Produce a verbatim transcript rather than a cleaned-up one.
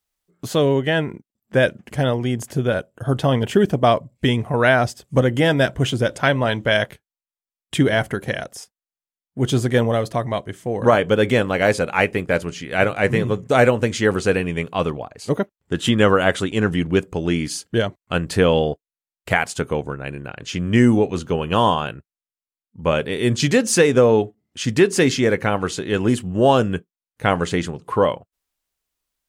So again, that kind of leads to that her telling the truth about being harassed. But again, that pushes that timeline back to after Cats, which is again what I was talking about before. Right, but again, like I said, I think that's what she. I don't. I think. Mm. I don't think she ever said anything otherwise. Okay. That she never actually interviewed with police. Yeah. Until Cats took over in ninety-nine. She knew what was going on, but and she did say though she did say she had a conversation, at least one conversation with Crow.